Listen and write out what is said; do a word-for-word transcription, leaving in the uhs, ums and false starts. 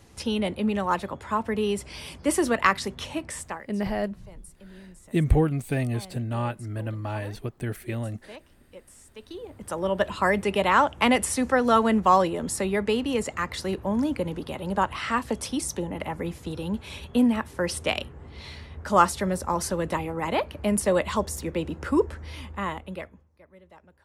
and immunological properties. This is what actually kickstarts in the head. The important thing is to not minimize what they're feeling. It's thick, it's sticky, it's a little bit hard to get out, and it's super low in volume. So your baby is actually only going to be getting about half a teaspoon at every feeding in that first day. Colostrum is also a diuretic, and so it helps your baby poop uh, and get, get rid of that mucosa.